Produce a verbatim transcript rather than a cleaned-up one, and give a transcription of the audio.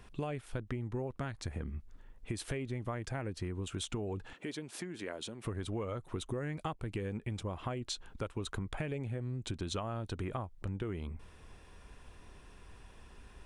Life had been brought back to him. His fading vitality was restored. His enthusiasm for his work was growing up again into a height that was compelling him to desire to be up and doing.